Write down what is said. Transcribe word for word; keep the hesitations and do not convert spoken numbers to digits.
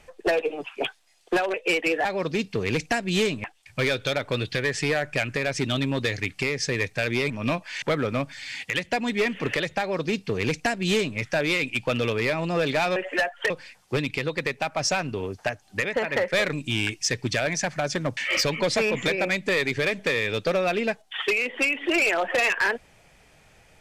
la herencia, la heredad. Está gordito, él está bien. Oiga, doctora, cuando usted decía que antes era sinónimo de riqueza y de estar bien, ¿o no? Pueblo, ¿no? Él está muy bien porque él está gordito, él está bien, está bien. Y cuando lo veía uno delgado, bueno, ¿y qué es lo que te está pasando? Está, debe estar enfermo. Y se escuchaban esas frases, ¿no? Son cosas sí, completamente sí. diferentes, doctora Dalila. Sí, sí, sí, o sea, antes